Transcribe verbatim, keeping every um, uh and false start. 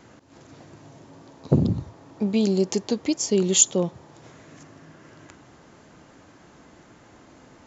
belle ты тупица или что